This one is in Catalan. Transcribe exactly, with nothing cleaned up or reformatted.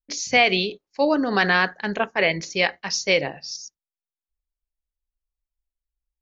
Ceri fou anomenat en referència a Ceres.